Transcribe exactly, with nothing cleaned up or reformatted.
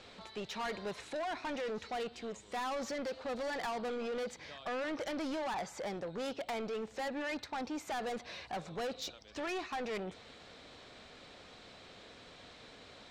The chart, with four hundred twenty-two thousand equivalent album units earned in the U S in the week ending February twenty-seventh, of which three hundred